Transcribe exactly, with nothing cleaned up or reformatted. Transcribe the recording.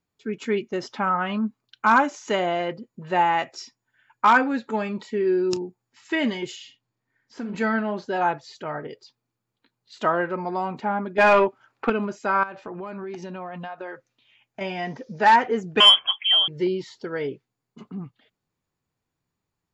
retreat this time, I said that I was going to finish some journals that I've started. Started them a long time ago, put them aside for one reason or another, and that is basically these three.